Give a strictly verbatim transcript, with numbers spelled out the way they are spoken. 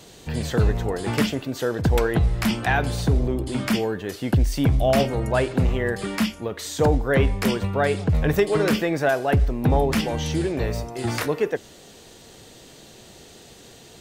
conservatory, the kitchen conservatory. Absolutely gorgeous. You can see all the light in here. Looks so great. It was bright. And I think one of the things that I liked the most while shooting this is look at the